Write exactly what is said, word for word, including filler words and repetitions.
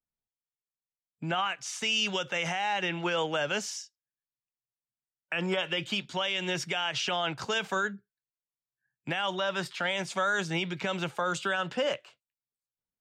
not see what they had in Will Levis. And yet they keep playing this guy, Sean Clifford. Now Levis transfers and he becomes a first round pick.